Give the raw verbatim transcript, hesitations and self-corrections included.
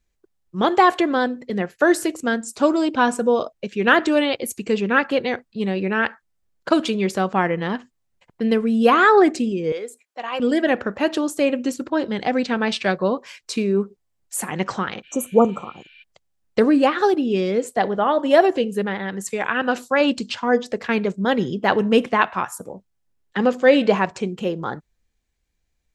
month after month in their first six months, totally possible. If you're not doing it, it's because you're not getting it, you know, you're not coaching yourself hard enough. Then the reality is that I live in a perpetual state of disappointment every time I struggle to sign a client, just one client. The reality is that with all the other things in my atmosphere, I'm afraid to charge the kind of money that would make that possible. I'm afraid to have ten K month.